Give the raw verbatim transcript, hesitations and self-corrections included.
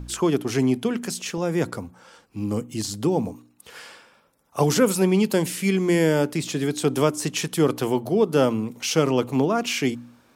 происходит уже не только с человеком, но и с домом. А уже в знаменитом фильме тысяча девятьсот двадцать четвёртого года «Шерлок-младший»